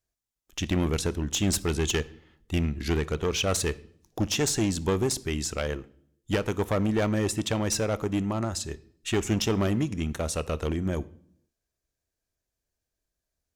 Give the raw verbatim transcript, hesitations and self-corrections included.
Citim în versetul cincisprezece din Judecători șase. Cu ce să izbăvesc pe Israel? Iată că familia mea este cea mai săracă din Manase și eu sunt cel mai mic din casa tatălui meu.